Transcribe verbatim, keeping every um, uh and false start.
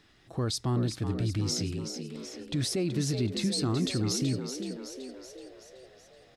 Correspondent for the B B C. Doucet visited Tucson to receive...